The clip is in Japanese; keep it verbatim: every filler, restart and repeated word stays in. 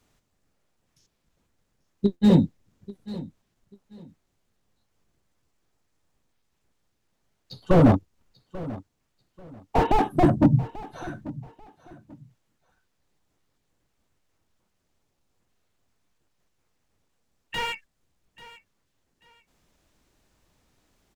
うん。うん。うん。そうなん。そうなん。そうなん。